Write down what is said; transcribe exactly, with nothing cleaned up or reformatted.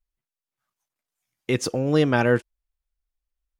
it's only a matter of